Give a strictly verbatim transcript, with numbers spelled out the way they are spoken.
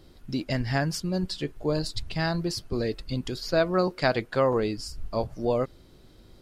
The enhancement request can be split into several categories of work.